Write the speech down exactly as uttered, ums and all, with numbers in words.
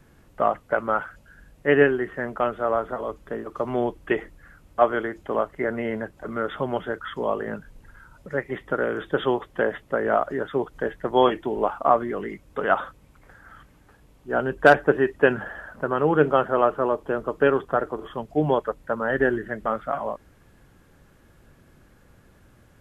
taas tämä edellisen kansalaisaloitteen, joka muutti avioliittolakia niin, että myös homoseksuaalien rekisteröidystä suhteesta ja, ja suhteesta voi tulla avioliittoja. Ja nyt tästä sitten tämän uuden kansalaisaloitteen, jonka perustarkoitus on kumota tämä edellisen kansalaisaloitteen